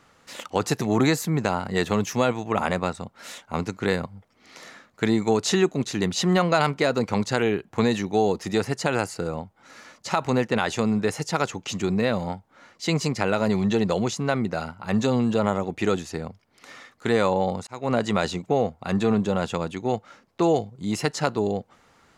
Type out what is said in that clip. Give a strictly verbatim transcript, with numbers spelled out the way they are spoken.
어쨌든 모르겠습니다. 예, 저는 주말 부부를 안 해봐서. 아무튼 그래요. 그리고 칠육공칠 님 십 년간 함께하던 경차를 보내주고 드디어 새 차를 샀어요. 차 보낼 땐 아쉬웠는데 새 차가 좋긴 좋네요. 싱싱 잘 나가니 운전이 너무 신납니다. 안전운전하라고 빌어주세요. 그래요. 사고 나지 마시고 안전운전 하셔가지고 또 이 새 차도